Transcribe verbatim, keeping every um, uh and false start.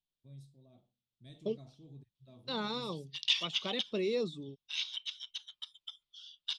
Banho escolar. Mete um, um cachorro dentro da van. Não, acho que o cara é preso.